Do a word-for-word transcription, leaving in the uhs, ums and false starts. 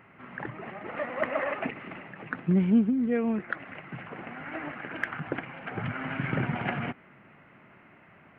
नहीं जाऊँ